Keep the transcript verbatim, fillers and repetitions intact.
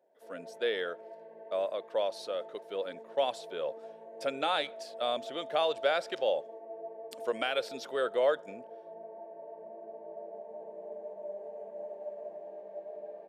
friends there uh, across uh, Cookeville and Crossville. Tonight, um, Seguin College basketball from Madison Square Garden.